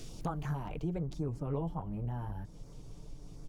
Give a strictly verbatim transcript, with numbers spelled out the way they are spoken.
ตอนถ่ายที่เป็นคิวโซโล่ของนินา